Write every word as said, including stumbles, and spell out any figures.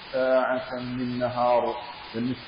ساعة من نهار بالنسبة